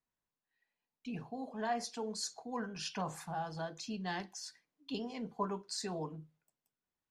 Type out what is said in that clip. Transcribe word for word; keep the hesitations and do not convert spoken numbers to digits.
Die Hochleistungs-Kohlenstofffaser Tinax ging in Produktion.